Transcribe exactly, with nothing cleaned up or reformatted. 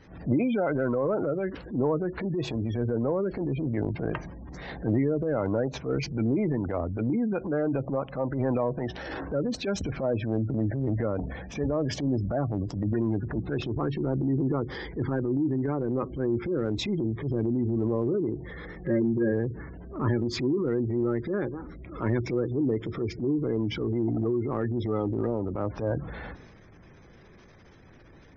These are, there are no other, no other conditions. He says there are no other conditions given for this. And these are they are. Ninth verse, believe in God. Believe that man doth not comprehend all things. Now this justifies you in believing in God. Saint Augustine is baffled at the beginning of the confession. Why should I believe in God? If I believe in God, I'm not playing fair. I'm cheating because I believe in him already. And uh, I haven't seen him or anything like that. I have to let him make the first move, and so he knows, argues around and around about that.